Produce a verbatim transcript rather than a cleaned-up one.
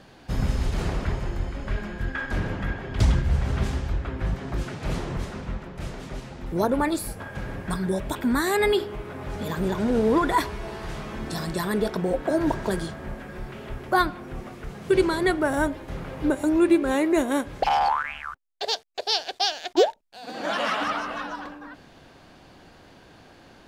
Waduh manis, Bang Bopak kemana nih? Hilang-hilang mulu dah. Jangan-jangan dia kebawa ombak lagi. Bang, lu di mana bang? Bang, lu di mana?